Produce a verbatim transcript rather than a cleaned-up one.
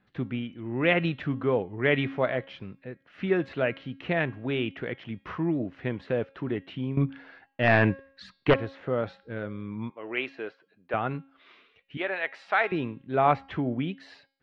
to be ready to go, ready for action. It feels like he can't wait to actually prove himself to the team and get his first um, races done. He had an exciting last two weeks.